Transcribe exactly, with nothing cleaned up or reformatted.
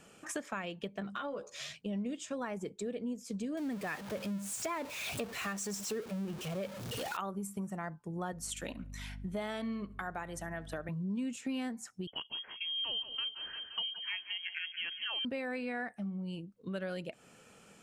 detoxify, get them out, you know, neutralize it, do what it needs to do in the gut. But instead it passes through and we get it, all these things in our bloodstream. Then our bodies aren't absorbing nutrients. We barrier and we literally get